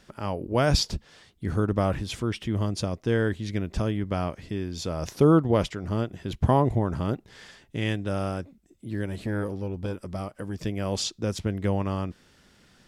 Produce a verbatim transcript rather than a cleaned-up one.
out west. You heard about his first two hunts out there. He's going to tell you about his uh, third Western hunt, his pronghorn hunt, and uh, you're going to hear a little bit about everything else that's been going on.